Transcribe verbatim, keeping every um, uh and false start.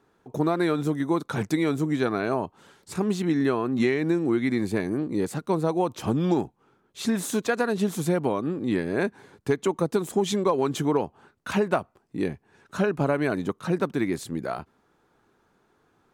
고난의 연속이고 갈등의 연속이잖아요. 삼십일 년 예능 외길 인생, 예, 사건 사고 전무, 실수 짜잘한 실수 세 번, 예, 대쪽 같은 소신과 원칙으로 칼답, 예, 칼바람이 아니죠. 칼답 드리겠습니다.